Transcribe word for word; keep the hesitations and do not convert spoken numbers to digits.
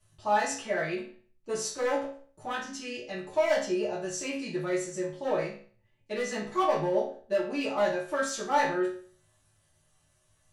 plies carried, the scope, quantity, and quality of the safety devices employed, it is improbable that we are the first survivors